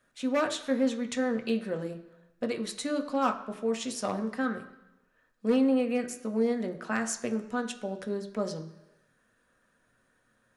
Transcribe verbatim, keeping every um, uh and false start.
She watched for his return eagerly, but it was two o'clock before she saw him coming, leaning against the wind and clasping the punch bowl to his bosom.